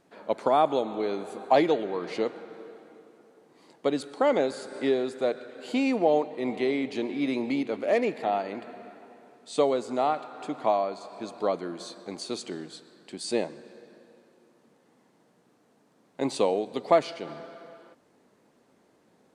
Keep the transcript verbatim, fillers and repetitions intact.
a problem with idol worship, but his premise is that he won't engage in eating meat of any kind so as not to cause his brothers and sisters to sin. And so the question,